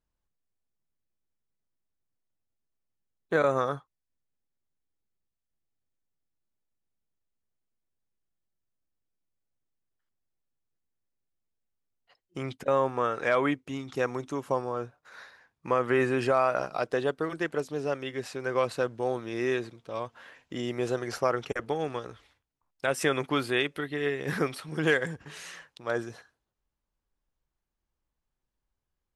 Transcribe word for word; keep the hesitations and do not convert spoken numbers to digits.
Aham. Então, mano, é a Whippin, que é muito famosa. Uma vez eu já até já perguntei pras minhas amigas se o negócio é bom mesmo e tal. E minhas amigas falaram que é bom, mano. Assim, eu nunca usei porque eu não sou mulher. Mas